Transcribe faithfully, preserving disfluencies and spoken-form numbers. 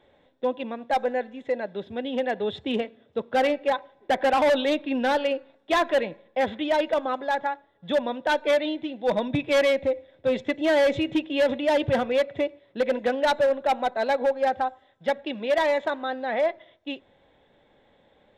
क्योंकि ममता बनर्जी से ना दुश्मनी है ना दोस्ती है, तो करें क्या? टकराओ लें कि ना लें, क्या करें? एफडीआई का मामला था, जो ममता कह रही थी वो हम भी कह रहे थे, तो स्थितियां ऐसी थी कि एफडीआई पे हम एक थे, लेकिन गंगा पे उनका मत अलग हो गया था। जबकि मेरा ऐसा मानना है कि